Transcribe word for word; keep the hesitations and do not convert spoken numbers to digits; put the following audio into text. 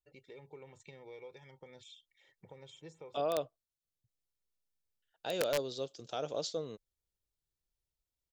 تلاقيهم كلهم ماسكين الموبايلات، احنا ما كناش ما كناش لسه وصلنا. اه، ايوه ايوه بالظبط. انت عارف اصلا